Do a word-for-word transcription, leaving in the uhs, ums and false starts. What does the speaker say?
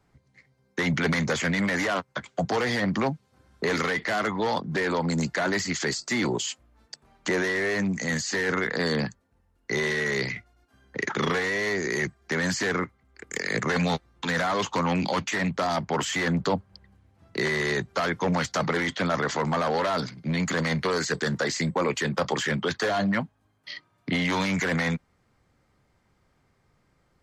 de implementación inmediata, como por ejemplo el recargo de dominicales y festivos, que deben eh, ser eh, eh, re, eh, deben ser eh, remunerados con un ochenta por ciento, eh, tal como está previsto en la reforma laboral, un incremento del setenta y cinco al ochenta por ciento este año y un incremento